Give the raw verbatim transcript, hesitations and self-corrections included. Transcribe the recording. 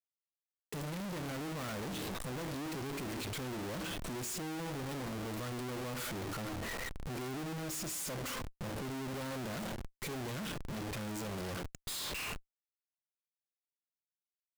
Ennyanja Nalubaale oba giyitibwa Victoria yesinga obunene mu buvanjuba bwa Afrika ng'eri mu nsi ssatu okuli Uganda, Kenya ne Tanzania.